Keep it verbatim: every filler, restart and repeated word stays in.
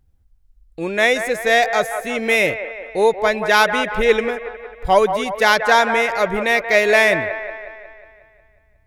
उन्नैस सय अस्सीमे ओ पंजाबी फिल्म फौजी चाचामे अभिनय कयलनि।